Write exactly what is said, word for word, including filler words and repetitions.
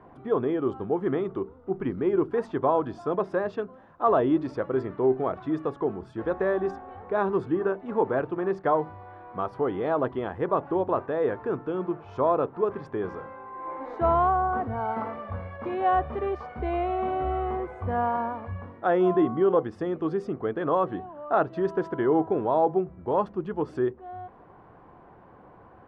Pioneiros no movimento, o primeiro festival de samba session, a Laide se apresentou com artistas como Silvia Telles, Carlos Lira e Roberto Menescal. Mas foi ela quem arrebatou a plateia cantando Chora Tua Tristeza. Chora, que a tristeza. Ainda em mil novecentos e cinquenta e nove, a artista estreou com o álbum Gosto de Você.